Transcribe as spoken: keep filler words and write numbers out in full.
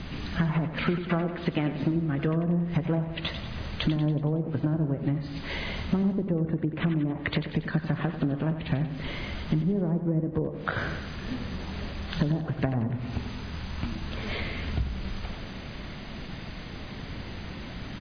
I had three strikes against me. My daughter had left to marry a boy that was not a witness. My other daughter had become inactive because her husband had left her. And here I'd read a book. So that was bad.